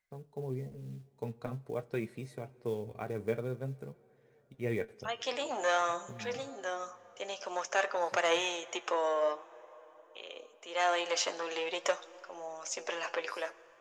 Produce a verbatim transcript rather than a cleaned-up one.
Son como bien con campo, harto edificio, harto áreas verdes dentro y abierto. Ay, qué lindo, mm. qué lindo. Tienes como estar como para ahí, tipo eh, tirado ahí leyendo un librito, como siempre en las películas.